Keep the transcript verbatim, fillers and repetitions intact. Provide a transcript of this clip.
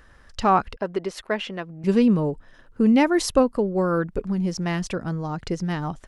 talked of the discretion of Grimaud, who never spoke a word but when his master unlocked his mouth.